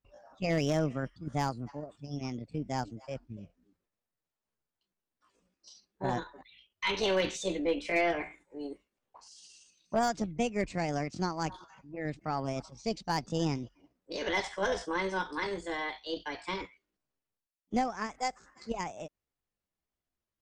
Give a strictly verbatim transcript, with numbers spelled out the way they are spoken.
carry over two thousand fourteen into two thousand fifteen. Well, uh, I can't wait to see the big trailer. I mean, well, it's a bigger trailer. It's not like yours probably. It's a six by ten. Yeah, but that's close. Mine's on, mine's uh eight by ten. No, I that's yeah. It,